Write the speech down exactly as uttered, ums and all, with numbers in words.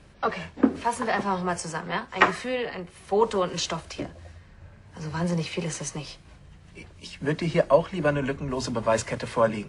Okay, fassen wir einfach nochmal zusammen, ja? Ein Gefühl, ein Foto und ein Stofftier. Also wahnsinnig viel ist das nicht. Ich würde dir hier auch lieber eine lückenlose Beweiskette vorlegen.